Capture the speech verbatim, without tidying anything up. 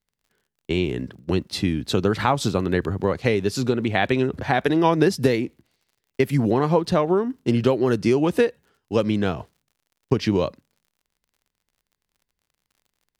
and went to, so there's houses on the neighborhood. We're like, hey, this is going to be happening happening on this date. If you want a hotel room and you don't want to deal with it, let me know. Put you up.